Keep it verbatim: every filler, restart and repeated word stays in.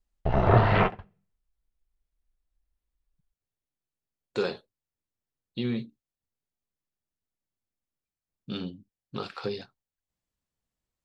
对，因为嗯，那可以啊。